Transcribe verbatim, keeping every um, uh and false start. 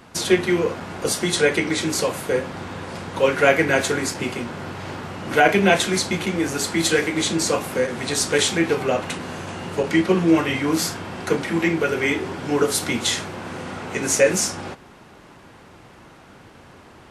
demonstrate you a speech recognition software called Dragon Naturally Speaking. Dragon Naturally Speaking is the speech recognition software which is specially developed for people who want to use computing by the way mode of speech. In the sense,